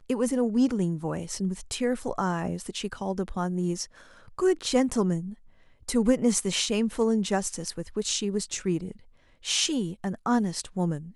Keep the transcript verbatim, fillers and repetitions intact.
It was in a wheedling voice and with tearful eyes that she called upon these good gentlemen to witness the shameful injustice with which she was treated, she, an honest woman.